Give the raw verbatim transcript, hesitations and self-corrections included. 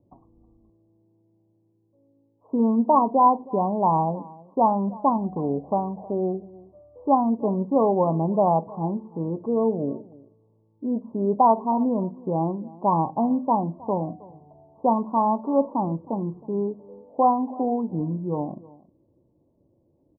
请大家前来向上主欢呼，向拯救我们的磐石歌舞，一起到他面前感恩赞颂，向他歌唱圣诗，欢呼吟咏。